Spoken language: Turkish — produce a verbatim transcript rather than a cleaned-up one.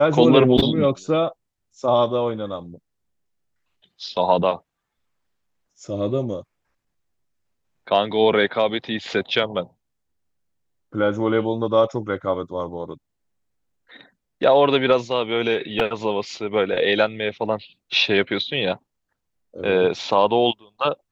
Sence Konuları voleybol mu bozuldu. yoksa sahada oynanan mı? Sahada. Sahada mı? Kanka o rekabeti hissedeceğim ben. Plaj voleybolunda daha çok rekabet var bu arada. Ya orada biraz daha böyle yaz havası böyle eğlenmeye falan şey yapıyorsun ya. Evet. E, sahada olduğunda